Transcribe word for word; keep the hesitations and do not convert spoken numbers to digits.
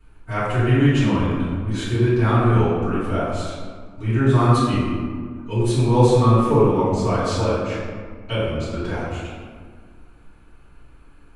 After he rejoined, we skidded downhill pretty fast. Leaders on speed, Oates and Wilson on foot alongside Sledge, Evans detached.